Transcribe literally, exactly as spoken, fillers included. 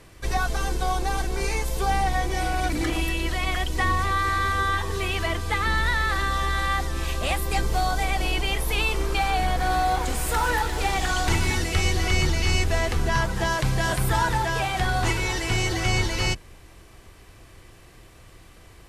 De abandonar mis sueños. Libertad, libertad. Es tiempo de vivir sin miedo. Yo solo quiero li, li, li, libertad. Ta, ta, solo quiero li, li, li, li.